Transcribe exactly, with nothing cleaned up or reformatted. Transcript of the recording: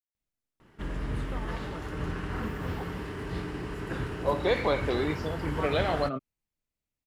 Ok, pues te voy diciendo sin problema. Bueno,